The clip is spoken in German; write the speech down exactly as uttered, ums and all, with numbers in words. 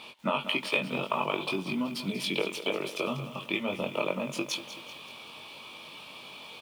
Nach Kriegsende arbeitete Simon zunächst wieder als Barrister, nachdem er seinen Parlamentssitz